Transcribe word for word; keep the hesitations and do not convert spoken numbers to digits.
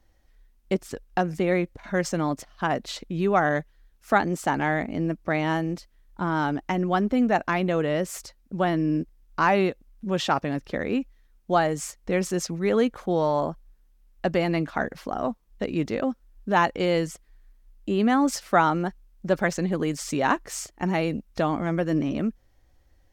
it's a very personal touch. You are front and center in the brand. Um, and one thing that I noticed when I was shopping with Curie was there's this really cool abandoned cart flow that you do that is emails from the person who leads C X, and I don't remember the name,